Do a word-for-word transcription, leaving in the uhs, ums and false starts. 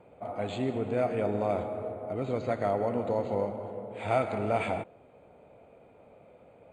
ajibu da'i Allah abẹ́sọ̀rọ̀ sáka wọnú tọ́fọ́ haq laha